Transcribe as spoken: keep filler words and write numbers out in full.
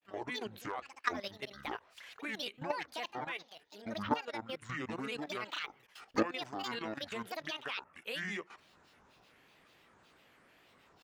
Morinuzio come l'indennità. Quindi noi certamente, incominciando da mio zio Domenico Biancanti, da mio fratello Vincenzo Biancanti e io